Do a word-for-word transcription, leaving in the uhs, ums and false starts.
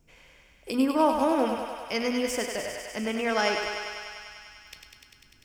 And you go home, and then you sit there, and then you're like,